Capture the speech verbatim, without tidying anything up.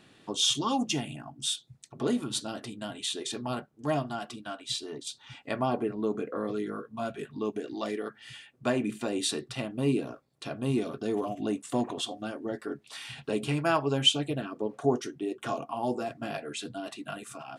of Slow Jams. I believe it was nineteen ninety-six. It might have, around nineteen ninety-six. It might have been a little bit earlier. It might have been a little bit later. Babyface and Tamia. Tamia, they were on lead vocals on that record. They came out with their second album, Portrait did, called All That Matters in nineteen ninety-five.